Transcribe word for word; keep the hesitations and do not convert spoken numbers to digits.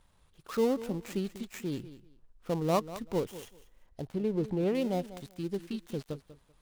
He crawled from tree to tree, from log to bush, until he was near enough to see the features of